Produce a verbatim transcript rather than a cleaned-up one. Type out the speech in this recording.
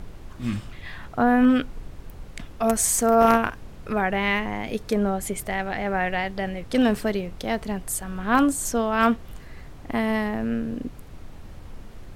Mm. Um, og så var det ikke nå sist jeg var, jeg var der denne uken, men forrige uke jeg trente sammen med han, så um,